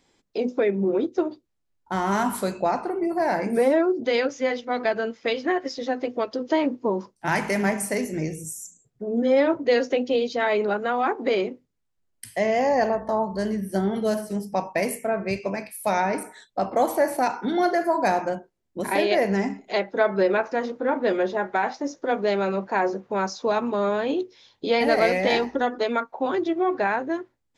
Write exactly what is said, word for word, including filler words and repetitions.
E foi muito. Ah, foi quatro mil reais. Meu Deus, e a advogada não fez nada. Isso já tem quanto tempo? Ai, tem mais de seis meses. Meu Deus, tem que ir já ir lá na O A B. É, ela está organizando assim os papéis para ver como é que faz para processar uma advogada. Você Aí vê, é, né? é problema atrás de problema. Já basta esse problema, no caso, com a sua mãe, e ainda agora tem um É, problema com a advogada.